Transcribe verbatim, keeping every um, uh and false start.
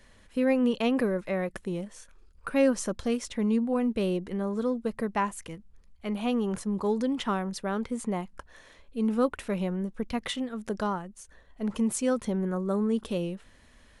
Fearing the anger of Erechtheus, Creusa placed her newborn babe in a little wicker basket, and hanging some golden charms round his neck, invoked for him the protection of the gods, and concealed him in a lonely cave.